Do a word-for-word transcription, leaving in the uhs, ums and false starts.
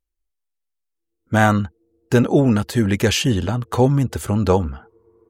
Men den onaturliga kylan kom inte från dem.